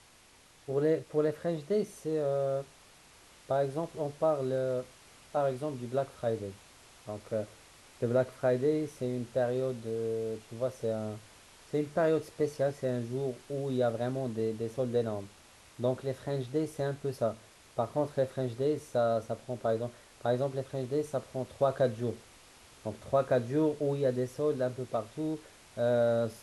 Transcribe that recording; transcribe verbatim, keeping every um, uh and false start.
Pour les, pour les French Days, c'est euh, par exemple, on parle euh, par exemple du Black Friday. Donc, euh, le Black Friday, c'est une période, euh, tu vois, c'est un, c'est une période spéciale, c'est un jour où il y a vraiment des, des soldes énormes. Donc, les French Days, c'est un peu ça. Par contre, les French Days, ça, ça prend par exemple, par exemple, les French Days, ça prend trois quatre jours. Donc trois quatre jours où il y a des soldes un peu partout. Euh,